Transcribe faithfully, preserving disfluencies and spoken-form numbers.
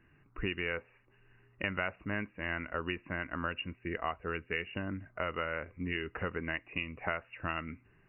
previous investments and a recent emergency authorization of a new COVID nineteen test from